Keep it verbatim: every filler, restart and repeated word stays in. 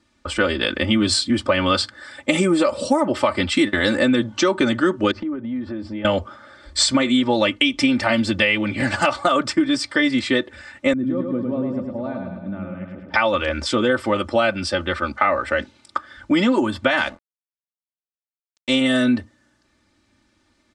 Australia did, and he was he was playing with us, and he was a horrible fucking cheater. And, and the joke in the group was he would use his, you know, smite evil like eighteen times a day when you're not allowed to, just crazy shit. And the joke was, well, he's a paladin and not an actual paladin, so therefore the paladins have different powers, right? We knew it was bad, and